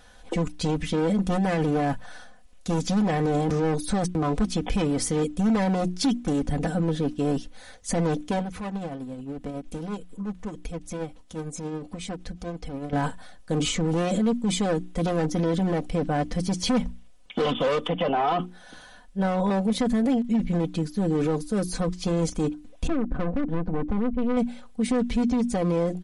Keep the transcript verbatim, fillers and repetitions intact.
죽집리 디나리아 기지나네 로소 망부지 페이스리 디나네 직디 단다 아메리게 산에 캘리포니아리아 유베 딜리 루투 테제 겐지 구쇼 투된 토요라 건슈에 아니 구쇼 드링한질레름나 페바 토지치 로소 테잖아 나 구쇼 단다 유피미틱 소리 로소 촉진스디 팅 방고 리도 못하는 피게 구쇼 피디 잔에